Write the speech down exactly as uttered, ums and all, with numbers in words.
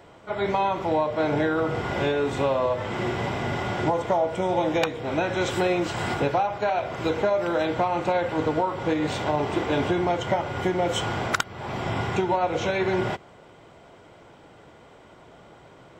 Every mindful up in here is uh, what's called tool engagement. That just means if I've got the cutter in contact with the workpiece on t in too much, too much, too wide a shaving,